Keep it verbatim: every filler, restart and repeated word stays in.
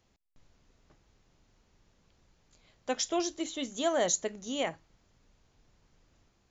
так что же ты все сделаешь то где